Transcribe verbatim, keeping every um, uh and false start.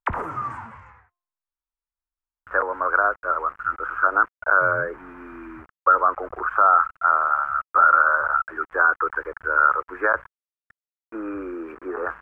seu a Malgrat, a la Santa Susanna, eh, i bueno, van concursar eh, per allotjar tots aquests eh, refugiats i, i bé,